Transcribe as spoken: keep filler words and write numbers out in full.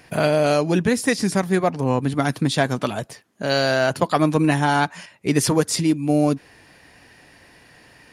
أه والبلاي ستيشن صار فيه برضه مجموعة مشاكل طلعت. أه أتوقع من ضمنها إذا سويت سليب مود